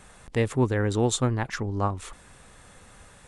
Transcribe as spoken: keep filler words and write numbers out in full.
Therefore there is also natural love.